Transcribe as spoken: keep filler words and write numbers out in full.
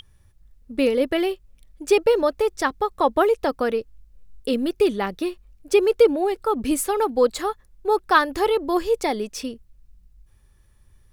ବେଳେବେଳେ, ଯେବେ ମୋତେ ଚାପ କବଳିତ କରେ, ଏମିତି ଲାଗେ ଯେମିତି ମୁଁ ଏକ ଭୀଷଣ ବୋଝ ମୋ କାନ୍ଧରେ ବୋହି ଚାଲିଛି।